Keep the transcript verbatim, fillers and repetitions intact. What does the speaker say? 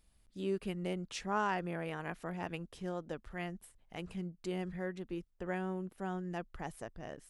You can then try Mariana for having killed the prince and condemn her to be thrown from the precipice.